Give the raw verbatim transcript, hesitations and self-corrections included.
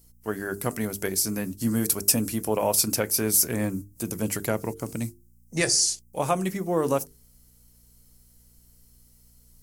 where your company was based, and then you moved with ten people to Austin, Texas, and did the venture capital company? Yes. Well, how many people were left?